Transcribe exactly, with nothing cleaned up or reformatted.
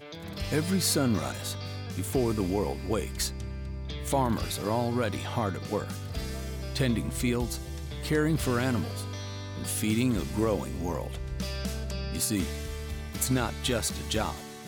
Every sunrise, before the world wakes, farmers are already hard at work, tending fields, caring for animals, and feeding a growing world. You see, it's not just a job,